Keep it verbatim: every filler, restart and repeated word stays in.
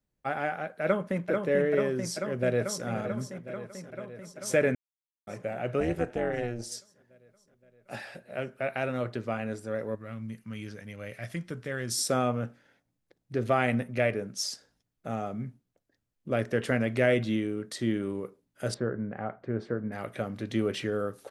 I, I, I don't think that there is, or that it's um, said in like that. I believe that there is, I, I don't know if divine is the right word, but I'm, I'm gonna use it anyway. I think that there is some divine guidance, um, like they're trying to guide you to a certain out to a certain outcome to do what you're